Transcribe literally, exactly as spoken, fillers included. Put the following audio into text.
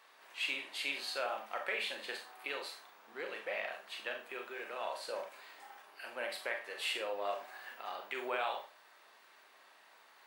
she she's um, our patient just feels really bad. She doesn't feel good at all. So I'm going to expect that she'll uh, uh, do well.